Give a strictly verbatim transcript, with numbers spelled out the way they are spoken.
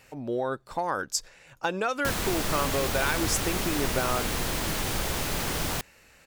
more cards. Another cool combo that I was thinking about